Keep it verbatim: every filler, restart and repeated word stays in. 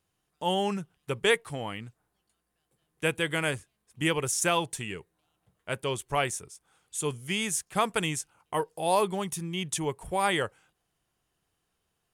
own the Bitcoin that they're going to be able to sell to you at those prices. So these companies are all going to need to acquire